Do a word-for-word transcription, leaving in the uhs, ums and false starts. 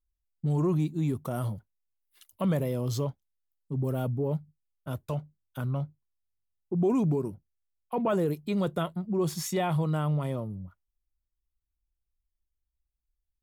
ma o rughị ụyọkọ ahụ. O mere ya ọzọ, ugboro abụọ, atọ, anọ. Ugboro ugboro, ọ gbalịrị inweta mkpụrụ osisi ahụ na-anwaghị ọnwụnwa.